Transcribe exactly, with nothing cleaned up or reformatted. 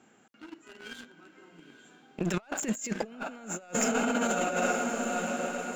двадцать секунд назад